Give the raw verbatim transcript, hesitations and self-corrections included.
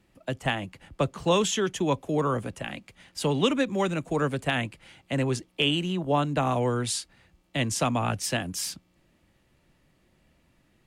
a tank, but closer to a quarter of a tank. So a little bit more than a quarter of a tank, and it was eighty-one dollars and some odd cents.